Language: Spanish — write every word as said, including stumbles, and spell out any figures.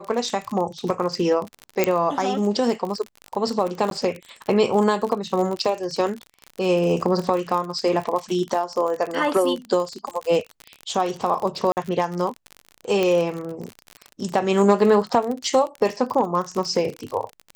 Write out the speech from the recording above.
Coca-Cola ya es como súper conocido, pero hay Ajá. muchos de cómo se, cómo se fabrica, no sé. A mí me- una época me llamó mucho la atención eh, cómo se fabricaban, no sé, las papas fritas o determinados Ay, sí. productos y como que yo ahí estaba ocho horas mirando. Eh, y también uno que me gusta mucho, pero esto es como más, no sé, tipo.